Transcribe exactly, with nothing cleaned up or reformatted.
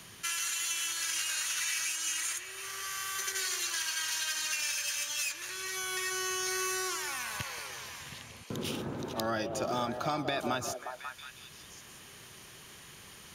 All right, to um, combat my